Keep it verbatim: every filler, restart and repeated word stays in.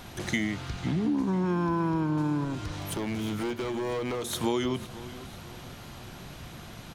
Taký... Som zvedavá na svoju